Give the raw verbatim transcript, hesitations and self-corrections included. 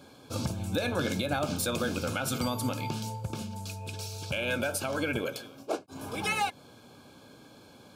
Then we're gonna get out and celebrate with our massive amounts of money. And that's how we're gonna do it. We did it!